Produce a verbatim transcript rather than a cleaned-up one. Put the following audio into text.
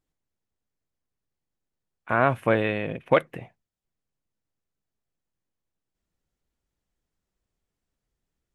Ah, fue fuerte.